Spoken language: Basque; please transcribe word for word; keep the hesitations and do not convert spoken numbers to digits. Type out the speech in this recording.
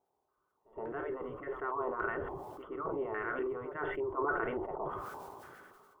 Sendabiderik ez dagoen arren, kirurgia erabili ohi da sintomak arintzeko.